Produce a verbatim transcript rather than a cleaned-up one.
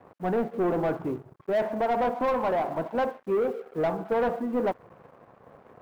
મને સોળ મળશે. તો x બરાબર સોળ મળ્યા, મતલબ કે લંબચોરસની જે